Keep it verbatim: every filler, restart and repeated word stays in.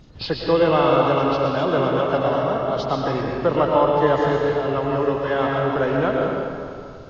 El sector de l'avís de mel, de la mel catalana, està en perill per l'acord que ha fet la Unió Europea amb Ucraïna.